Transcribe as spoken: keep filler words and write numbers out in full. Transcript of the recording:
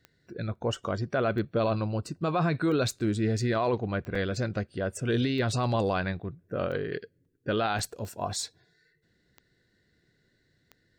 en ole koskaan sitä läpi pelannut, mutta sitten mä vähän kyllästyin siihen siinä alkumetreillä sen takia, että se oli liian samanlainen kuin toi The Last of Us.